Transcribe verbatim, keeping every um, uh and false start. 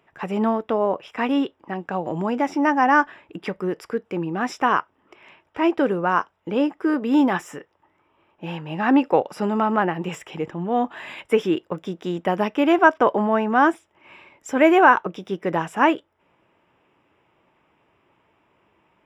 風の音、光なんかを思い出しながら一曲作ってみました。タイトルはレイク・ヴィーナス、えー、女神湖そのままなんですけれども、ぜひお聴きいただければと思います。それではお聴きください。